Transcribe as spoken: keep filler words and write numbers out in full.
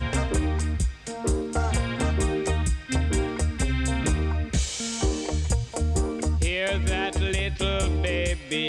Hear that little baby